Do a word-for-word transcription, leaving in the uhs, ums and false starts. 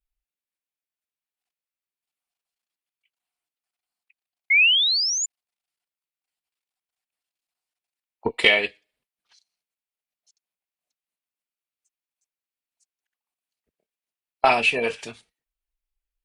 Ok. Ah, certo.